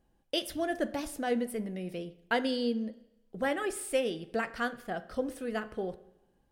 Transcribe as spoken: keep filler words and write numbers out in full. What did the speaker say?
It's one of the best moments in the movie. I mean, when I see Black Panther come through that portal